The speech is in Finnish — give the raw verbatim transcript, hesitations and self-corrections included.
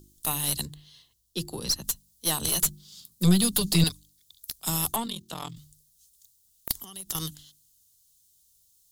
tää heidän ikuiset jäljet. Ja mä jututin ää, Anitaa, Anitan